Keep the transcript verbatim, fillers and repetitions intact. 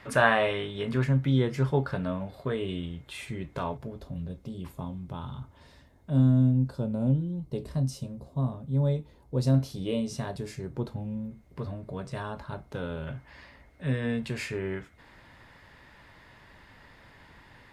在研究生毕业之后可能会去到不同的地方吧，嗯，可能得看情况，因为我想体验一下，就是不同不同国家它的，呃，就是